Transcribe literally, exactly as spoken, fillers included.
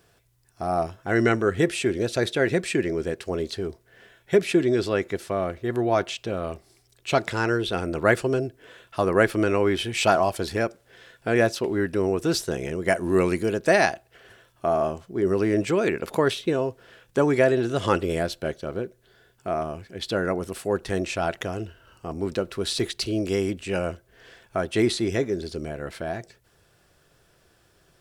Uh, I remember hip shooting. That's I started hip shooting with at twenty-two. Hip shooting is like if uh, you ever watched uh, Chuck Connors on The Rifleman, how the rifleman always shot off his hip. Uh, that's what we were doing with this thing, and we got really good at that. Uh, we really enjoyed it. Of course, you know, then we got into the hunting aspect of it. Uh, I started out with a four ten shotgun, uh, moved up to a sixteen gauge uh, uh, J C Higgins, as a matter of fact.